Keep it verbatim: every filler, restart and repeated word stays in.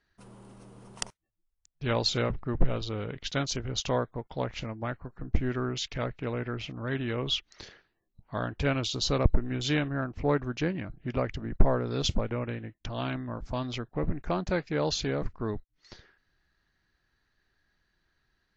The L C F group has an extensive historical collection of microcomputers, calculators, and radios. Our intent is to set up a museum here in Floyd, Virginia. If you'd like to be part of this by donating time or funds or equipment, contact the L C F group.